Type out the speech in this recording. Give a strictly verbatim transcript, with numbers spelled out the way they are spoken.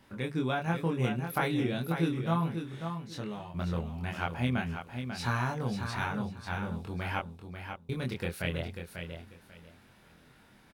ก็คือว่าถ้าคุณเห็นไฟเหลืองก็คือต้องชะลอมันลงนะครับให้มันช้าลงช้าลงช้าลงถูกไหมครับถูกไหมครับที่มันจะเกิดไฟแดงเกิดไฟแดง